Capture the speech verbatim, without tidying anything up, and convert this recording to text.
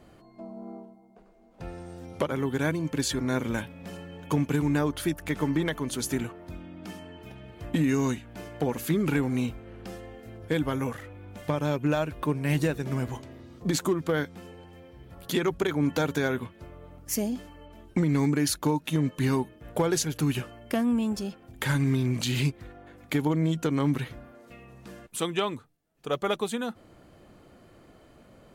Para lograr impresionarla, compré un outfit que combina con su estilo. Y hoy, por fin reuní el valor para hablar con ella de nuevo. Disculpa, quiero preguntarte algo. ¿Sí? Mi nombre es Ko Kyung-pyo. ¿Cuál es el tuyo? Kang Min-ji. Kang Min-ji. Qué bonito nombre. Song Jong, ¿trapea la cocina?